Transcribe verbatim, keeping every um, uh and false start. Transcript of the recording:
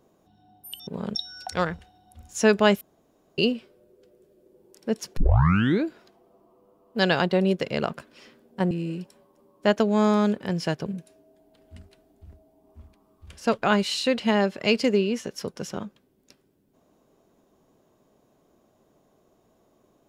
One. Alright. So by three, let's... No, no, I don't need the airlock. And the... That the one, and that the one. So I should have eight of these. Let's sort this out.